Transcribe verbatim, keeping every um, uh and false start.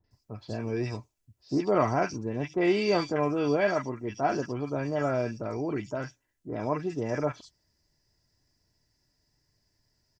O sea, me dijo, sí, pero ajá, tú tienes que ir aunque no te duela, porque tal, después eso te daña la dentadura y tal. Y amor, sí tienes razón.